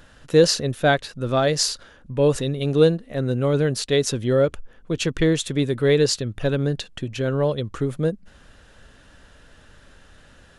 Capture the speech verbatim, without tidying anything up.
This, in fact, the vice, both in England and the northern states of Europe, which appears to be the greatest impediment to general improvement.